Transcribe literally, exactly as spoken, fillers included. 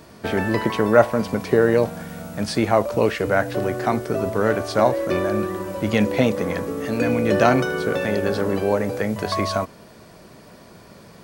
You should look at your reference material and see how close you've actually come to the bird itself, and then begin painting it. And then when you're done, certainly it is a rewarding thing to see something.